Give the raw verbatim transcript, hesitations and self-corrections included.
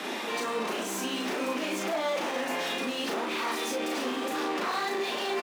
Don't we see who is better? We don't have to be one in